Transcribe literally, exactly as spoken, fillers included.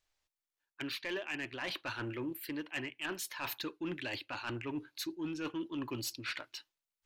Anstelle einer Gleichbehandlung findet eine ernsthafte Ungleichbehandlung zu unseren Ungunsten statt.